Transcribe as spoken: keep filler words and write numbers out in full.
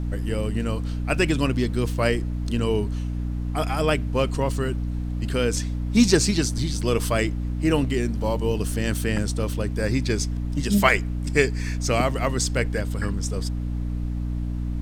Yo, you know, I think it's going to be a good fight. You know, I, I like Bud Crawford because he just he just he just let a fight. He don't get involved with all the fanfare and stuff like that. He just he just fight. So I, I respect that for him and stuff.